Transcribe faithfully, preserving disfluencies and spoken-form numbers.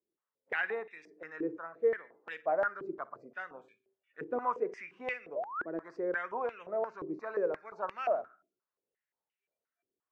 cadetes en el extranjero, preparándose y capacitándose. Estamos exigiendo para que se gradúen los nuevos oficiales de la Fuerza Armada.